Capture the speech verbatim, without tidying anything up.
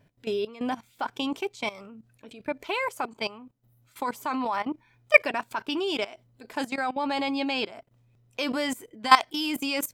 being in the fucking kitchen. If you prepare something for someone, they're gonna fucking eat it because you're a woman and you made it. It was the easiest